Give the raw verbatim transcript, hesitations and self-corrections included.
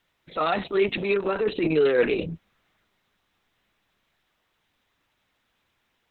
So I believe to be a weather singularity.